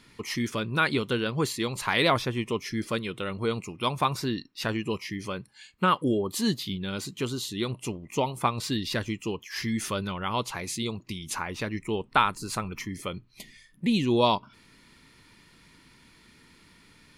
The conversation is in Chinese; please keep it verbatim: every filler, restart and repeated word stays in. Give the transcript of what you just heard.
区分。那有的人会使用材料下去做区分，有的人会用组装方式下去做区分。那我自己呢是就是使用组装方式下去做区分哦，然后才是用底材下去做大致上的区分。例如哦，